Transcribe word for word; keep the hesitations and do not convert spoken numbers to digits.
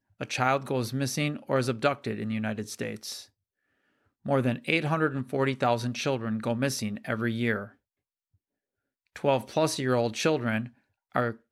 a child goes missing or is abducted in the United States. More than eight hundred forty thousand children go missing every year. twelve-plus-year-old children are